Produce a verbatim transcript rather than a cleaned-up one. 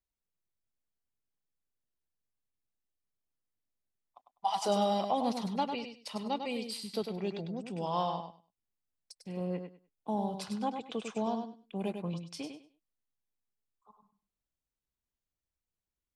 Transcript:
맞아. 어, 나 잔나비, 잔나비 진짜 노래 너무 좋아. 그, 어, 잔나비 또 좋아하는 노래 뭐 있지?